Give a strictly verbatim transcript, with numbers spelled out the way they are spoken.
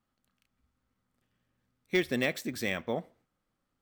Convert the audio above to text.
Here's the next example.